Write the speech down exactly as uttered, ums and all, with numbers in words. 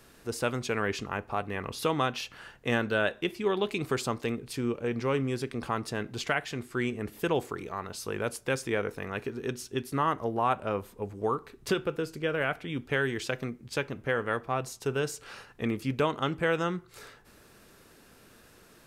the seventh generation iPod Nano so much. And uh, if you are looking for something to enjoy music and content distraction-free and fiddle-free, honestly, that's that's the other thing. Like it, it's it's not a lot of, of work to put this together. After you pair your second second pair of AirPods to this, and if you don't unpair them,